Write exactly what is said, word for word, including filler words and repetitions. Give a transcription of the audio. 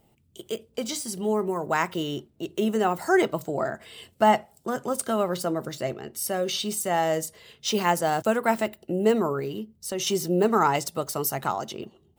it, it just is more and more wacky, even though I've heard it before. But let, let's go over some of her statements. So she says she has a photographic memory, so she's memorized books on psychology.